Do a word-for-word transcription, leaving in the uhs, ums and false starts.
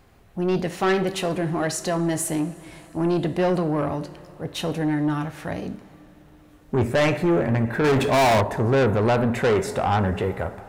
We need to find the children who are still missing, and we need to build a world where children are not afraid. We thank you and encourage all to live the eleven traits to honor Jacob.